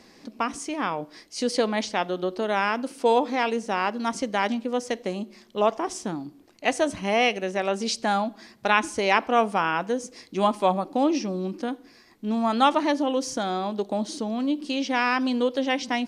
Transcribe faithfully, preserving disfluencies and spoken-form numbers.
parcial, se o seu mestrado ou doutorado for realizado na cidade em que você tem lotação. Essas regras elas estão para ser aprovadas de uma forma conjunta numa nova resolução do CONSUNE, que já a minuta já está em